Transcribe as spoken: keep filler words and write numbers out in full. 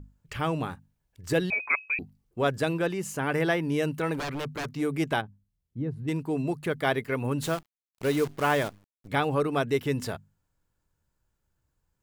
ठाउँमा जल्ली वा जङ्गली साँढेलाई नियन्त्रण गर्ने प्रतियोगिता यस दिनको मुख्य कार्यक्रम हुन्छ र यो प्रायः गाउँहरूमा देखिन्छ।